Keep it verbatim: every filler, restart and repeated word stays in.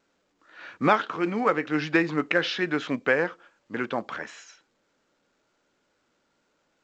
Marc renoue avec le judaïsme caché de son père, mais le temps presse.